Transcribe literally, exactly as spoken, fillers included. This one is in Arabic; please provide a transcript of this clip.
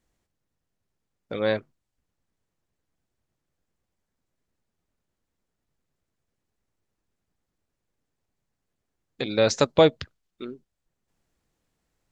تمام. الستاك بايب. مم.